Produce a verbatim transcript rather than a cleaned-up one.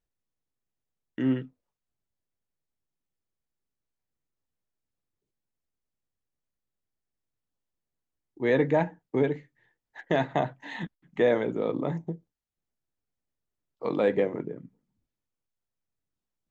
إمم. ويرجع ويرجع. جامد والله. والله جامد يعني.